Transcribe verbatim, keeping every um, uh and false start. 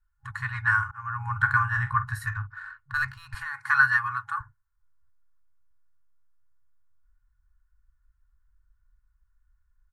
তো খেলি না, আমার মনটা কেমন জানি করতেছিল। তাহলে কি খেলা যায় বলো তো?